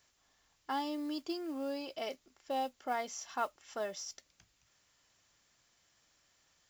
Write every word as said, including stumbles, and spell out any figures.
I am meeting Ruie at FairPrice Hub first